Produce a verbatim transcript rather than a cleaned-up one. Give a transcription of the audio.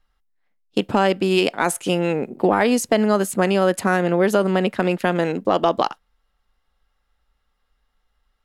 he'd probably be asking, why are you spending all this money all the time? And where's all the money coming from? And blah, blah, blah.